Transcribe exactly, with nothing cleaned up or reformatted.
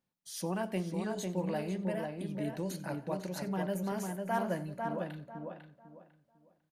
Son atendidos por la hembra y de dos a cuatro semanas más tardan en incubar.